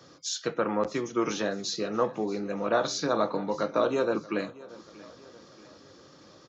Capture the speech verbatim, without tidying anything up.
que per motius d'urgència no puguin demorar-se a la convocatòria del ple.